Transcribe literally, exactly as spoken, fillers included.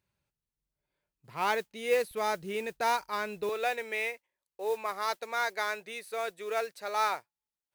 भारतीय स्वाधीनता आन्दोलनमे ओ महात्मा गाँधीसँ जुड़ल छलाह।